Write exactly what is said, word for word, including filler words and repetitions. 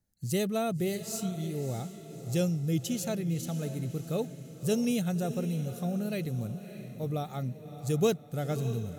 जेब्ला बे सी ई अ'आ जों नैथि सारिनि सामलायगिरिफोरखौ जोंनि हान्जाफोरनि मोखाङावनो रायदोंमोन, अब्ला आं जोबोद रागा जोंदोंमोन।